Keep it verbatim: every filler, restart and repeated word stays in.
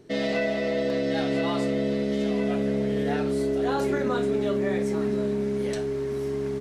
That was awesome. That was, that was pretty much what Neil Perry sounds like.